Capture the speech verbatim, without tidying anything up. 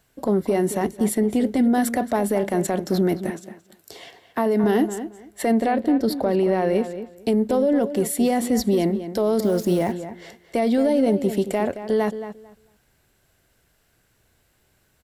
confianza y sentirte más capaz de alcanzar tus metas. Además, centrarte en tus cualidades, en todo lo que sí haces bien todos los días, te ayuda a identificar las